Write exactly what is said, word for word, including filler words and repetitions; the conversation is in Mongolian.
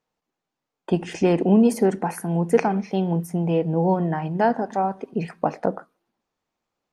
Тэгэхээр үүний суурь болсон үзэл онодлын үндсэн дээр нөгөө нь ноёндоо тодроод ирэх болдог.